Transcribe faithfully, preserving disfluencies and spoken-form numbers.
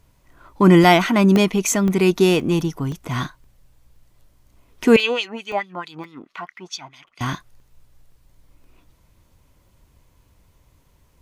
오늘날 하나님의 백성들에게 내리고 있다. 교회의 위대한 머리는 바뀌지 않았다.